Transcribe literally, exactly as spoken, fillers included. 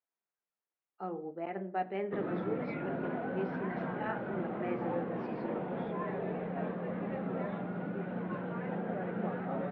El govern va prendre mesures perquè poguessin estar en la presa de decisions.